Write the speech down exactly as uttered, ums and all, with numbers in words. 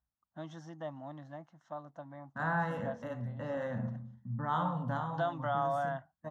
Anjos e Demônios, né? Que fala também um pouco Ah, sobre as é, é, igrejas, é etcétera. Brown, Down, Dan uma coisa Brown, assim. é.